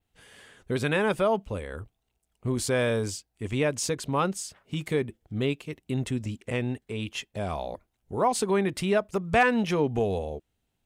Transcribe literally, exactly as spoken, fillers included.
There's an N F L player who says if he had six months, he could make it into the N H L. We're also going to tee up the Banjo Bowl.